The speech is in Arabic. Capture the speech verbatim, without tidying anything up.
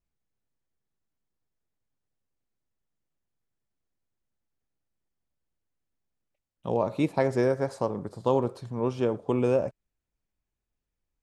هو اكيد حاجه زي ده تحصل بتطور التكنولوجيا وكل ده.